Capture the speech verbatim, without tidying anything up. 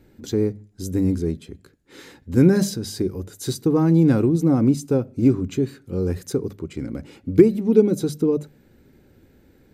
Přeje Zdeněk Zajíček. Dnes si od cestování na různá místa jihu Čech lehce odpočineme. Byť budeme cestovat